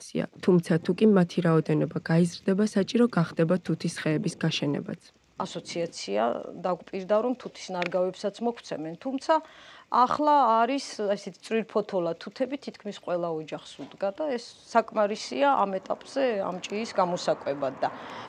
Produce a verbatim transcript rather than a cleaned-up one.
ოპერაცია, თუმცა თუ კი მათი რაოდენობა გაიზრდება, საჭირო გახდება თუთის ხეების გაშენებაც. ასოციაცია დაგვპირდა, რომ თუთის ნარგავებსაც მოგვცემენ, თუმცა ახლა არის ესეთი წვრილფოთოლა თუთები თითქმის ყველა ოჯახს უდგა და ეს საკმარისია ამ ეტაპზე ამ ჭიის გამოსაკვებად და